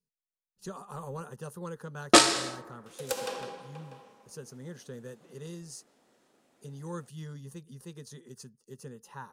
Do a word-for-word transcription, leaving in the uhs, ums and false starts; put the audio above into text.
So I, I, want, I definitely want to come back to that conversation. But you said something interesting, that it is, in your view, you think you think it's it's a, it's an attack.